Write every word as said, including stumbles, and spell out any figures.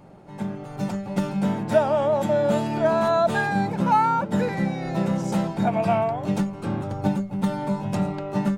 Drummers, drumming heartbeats, come along.